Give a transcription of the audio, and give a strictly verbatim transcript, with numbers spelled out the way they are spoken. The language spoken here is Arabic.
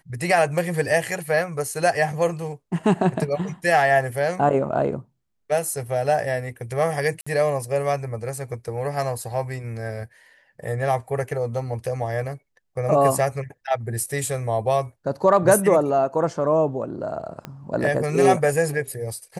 بتيجي على دماغي في الاخر فاهم، بس لا يعني برضو بتبقى ممتعة يعني فاهم. ايوه ايوه. بس فلا يعني كنت بعمل حاجات كتير قوي وانا صغير بعد المدرسة. كنت بروح انا وصحابي ن- نلعب كورة كده قدام منطقة معينة. كنا ممكن اه، ساعات نروح نلعب بلاي ستيشن مع بعض. كانت كرة بس بجد دي ولا كرة شراب ولا ولا آه، كانت كنا بنلعب ايه؟ بازاز بيبسي يا اسطى.